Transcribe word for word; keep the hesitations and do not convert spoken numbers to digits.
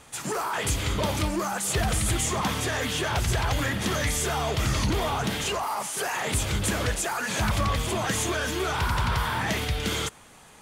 Right of the righteous to strike the earth that we breathe, so on your fate, tear it down and have a voice with me.